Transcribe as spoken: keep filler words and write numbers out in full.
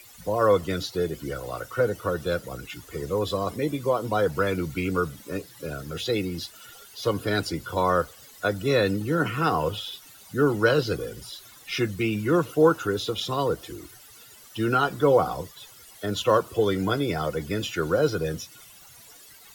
borrow against it. If you have a lot of credit card debt, why don't you pay those off? Maybe go out and buy a brand new Beamer, uh, Mercedes, some fancy car. Again, your house, your residence, should be your fortress of solitude. Do not go out and start pulling money out against your residence